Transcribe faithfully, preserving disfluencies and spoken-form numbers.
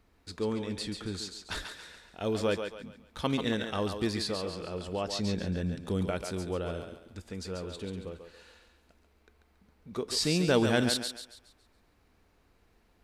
going into, because I was like coming in and I was busy, so I was I was watching it and then going back to what I the things that I was doing, but go, seeing that we hadn't